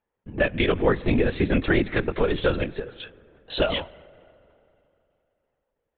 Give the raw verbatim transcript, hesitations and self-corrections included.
that Beetleborgs didn't get a season three is because the footage doesn't exist. So. Yeah.